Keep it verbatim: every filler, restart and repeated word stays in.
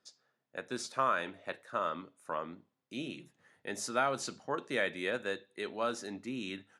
at this time had come from Eve. And so that would support the idea that it was indeed